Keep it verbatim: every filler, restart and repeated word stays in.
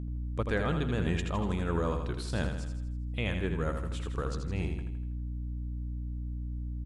but they're undiminished only in a relative sense, and in reference to present need.